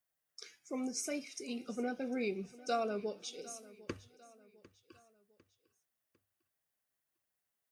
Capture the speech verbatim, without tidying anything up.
From the safety of another room, Darla watches.